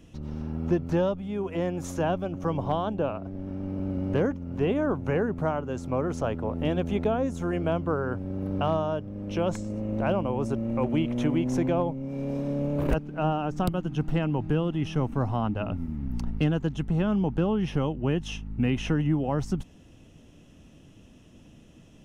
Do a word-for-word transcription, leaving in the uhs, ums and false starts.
The W N seven from Honda. They're, they are very proud of this motorcycle. And if you guys remember, uh, just, I don't know, was it a week, two weeks ago? At, uh, I was talking about the Japan Mobility Show for Honda. And at the Japan Mobility Show, which make sure you are subscribed